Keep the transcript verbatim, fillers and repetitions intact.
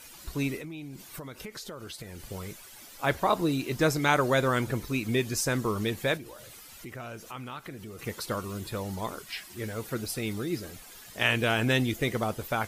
complete. I mean, from a Kickstarter standpoint, I probably, it doesn't matter whether I'm complete mid-December or mid-February, because I'm not going to do a Kickstarter until March, you know, for the same reason. And uh, and then you think about the fact